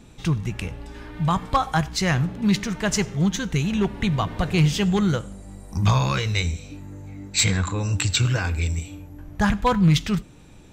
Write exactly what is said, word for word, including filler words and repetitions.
মৃত্যুর দিকে। বাপ্পা আর চ্যাম্প মিষ্টুর কাছে পৌঁছতেই লোকটি বাপ্পাকে হেসে বলল, ভয় নেই, সেরকম কিছু লাগেনি। তারপর মিষ্টুর